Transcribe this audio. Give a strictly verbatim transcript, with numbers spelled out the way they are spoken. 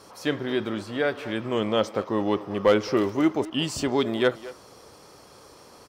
Всем привет, друзья! Очередной наш такой вот небольшой выпуск. И сегодня я...